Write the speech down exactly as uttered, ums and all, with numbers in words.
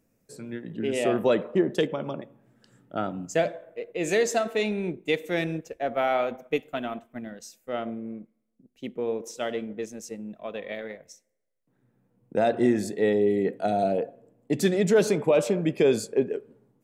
and you're, you're yeah. just sort of like, here, take my money. Um, so is there something different about Bitcoin entrepreneurs from people starting business in other areas? That is a, uh, it's an interesting question because it,